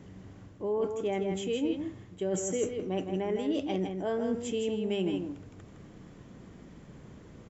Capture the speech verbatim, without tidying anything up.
O Thiam Chin, Joseph McNally and Ng Chee Meng.